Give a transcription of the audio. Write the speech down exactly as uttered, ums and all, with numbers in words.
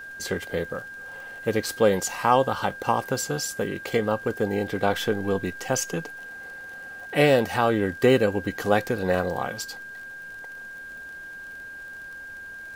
research paper. It explains how the hypothesis that you came up with in the introduction will be tested and how your data will be collected and analyzed.